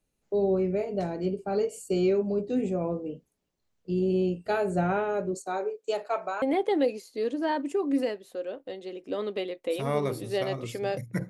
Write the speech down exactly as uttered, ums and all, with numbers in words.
Foi verdade. Ele faleceu muito jovem e casado, sabe? Tinha acabado. Ne demek istiyoruz abi? Çok güzel bir soru. Öncelikle onu belirteyim. Sağ Bu olasın, sağ üzerine olasın. düşünme